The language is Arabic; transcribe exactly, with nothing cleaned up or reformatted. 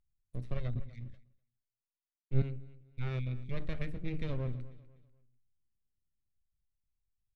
بتفرج على حاجة كتير. امم. آه، اتفرجت على حاجات اتنين كده برضه.